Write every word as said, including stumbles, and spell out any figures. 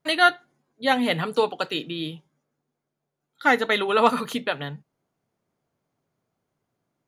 นี่ก็ยังเห็นทำตัวปกติดี ใครจะไปรู้แล้วว่าเขาคิดแบบนั้น